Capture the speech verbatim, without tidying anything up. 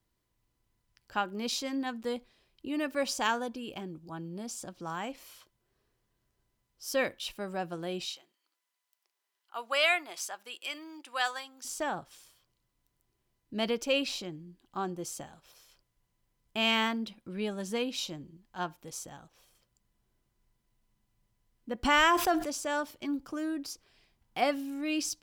cognition of the universality and oneness of life, search for revelation, awareness of the indwelling self, meditation on the self, and realization of the self. The path of the self includes every